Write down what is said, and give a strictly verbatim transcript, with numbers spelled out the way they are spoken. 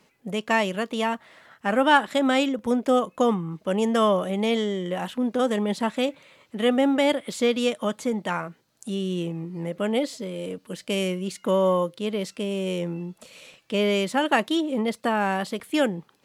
dkirratia arroba gmail punto com, poniendo en el asunto del mensaje Remember Serie ochenta. Y me pones eh, pues qué disco quieres que, que salga aquí en esta sección.